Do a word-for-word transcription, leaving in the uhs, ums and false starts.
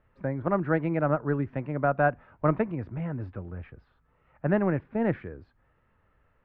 things. When I'm drinking it, I'm not really thinking about that. What I'm thinking is, man, this is delicious. And then when it finishes,